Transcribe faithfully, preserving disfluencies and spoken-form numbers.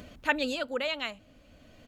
ทำอย่างนี้กับกูได้ยังไง